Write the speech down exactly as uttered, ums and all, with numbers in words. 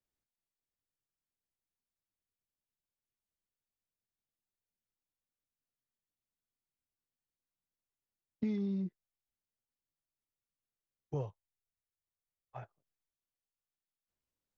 えー、うわ、はい。